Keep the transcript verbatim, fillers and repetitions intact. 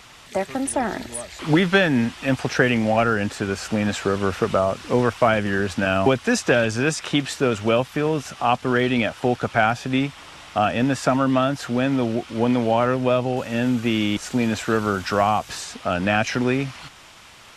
their concerns. We've been infiltrating water into the Salinas River for about over five years now. What this does is this keeps those well fields operating at full capacity uh, in the summer months when the, when the water level in the Salinas River drops uh, naturally.